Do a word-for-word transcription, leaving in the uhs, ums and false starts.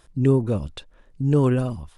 no God, no love.